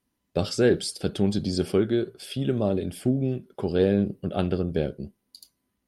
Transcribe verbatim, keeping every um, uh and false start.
Bach selbst vertonte diese Folge viele Male in Fugen, Chorälen und anderen Werken.